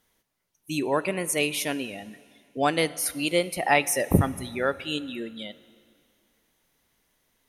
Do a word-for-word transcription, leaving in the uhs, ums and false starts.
The Organisationen wanted Sweden to exit from the European Union.